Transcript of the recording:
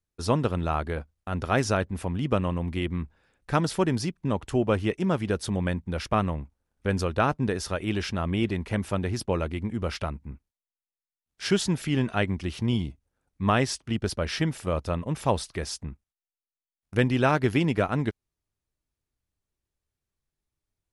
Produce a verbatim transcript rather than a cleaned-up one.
besonderen Lage, an drei Seiten vom Libanon umgeben, kam es vor dem siebten Oktober hier immer wieder zu Momenten der Spannung, wenn Soldaten der israelischen Armee den Kämpfern der Hisbollah gegenüberstanden. Schüssen fielen eigentlich nie, meist blieb es bei Schimpfwörtern und Faustgesten. Wenn die Lage weniger ange